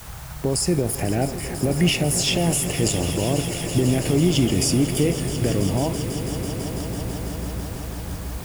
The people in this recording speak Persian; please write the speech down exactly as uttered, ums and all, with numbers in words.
با سه داوطلب و بیش از شصت هزار بار به نتایجی رسید که در آنها